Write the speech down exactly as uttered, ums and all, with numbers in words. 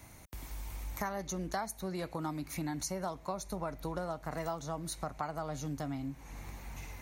Cal adjuntar estudi econòmic financer del cost obertura del carrer dels Oms per part de l'Ajuntament.